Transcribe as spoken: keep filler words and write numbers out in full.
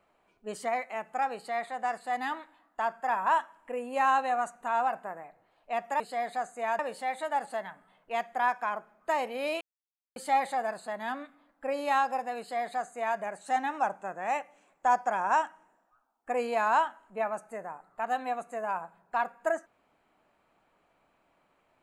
विशे यत्र विशेषदर्शनं तत्र क्रियाव्यवस्था वर्तते। यत्र विशेषस्य विशेषदर्शनं यत्र कर्तरि विशेषदर्शनं क्रियाकृतविशेषस्य दर्शनं वर्तते तत्र क्रिया व्यवस्थिता। कथं व्यवस्थिता? कर्तृ